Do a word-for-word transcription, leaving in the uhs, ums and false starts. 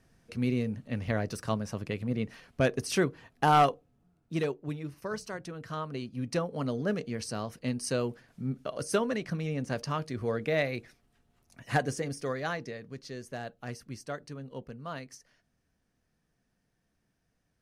comedian, and here I just call myself a gay comedian, but it's true. Uh, you know, when you first start doing comedy, you don't want to limit yourself. And so, so many comedians I've talked to who are gay had the same story I did, which is that I, we start doing open mics.